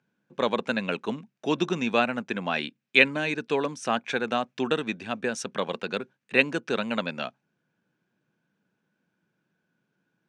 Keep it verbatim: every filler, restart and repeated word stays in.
പ്രവർത്തനങ്ങൾക്കും കൊതുക് നിവാരണത്തിനുമായി എണ്ണായിരത്തോളം സാക്ഷരതാ തുടർ വിദ്യാഭ്യാസ പ്രവർത്തകർ രംഗത്തിറങ്ങണമെന്ന്